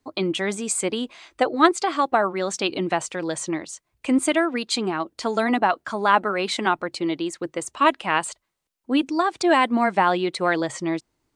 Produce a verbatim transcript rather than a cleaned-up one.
in Jersey City that wants to help our real estate investor listeners. Consider reaching out to learn about collaboration opportunities with this podcast. We'd love to add more value to our listeners.